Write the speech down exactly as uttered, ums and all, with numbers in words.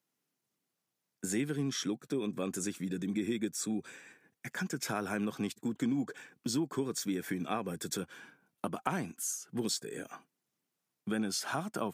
Severin schluckte und wandte sich wieder dem Gehege zu. Er kannte Thalheim noch nicht gut genug, so kurz wie er für ihn arbeitete. Aber eins wusste er: Wenn es hart auf